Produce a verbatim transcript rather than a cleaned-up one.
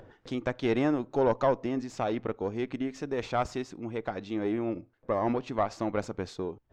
Quem está querendo colocar o tênis e sair para correr, eu queria que você deixasse um recadinho aí, um, uma motivação para essa pessoa.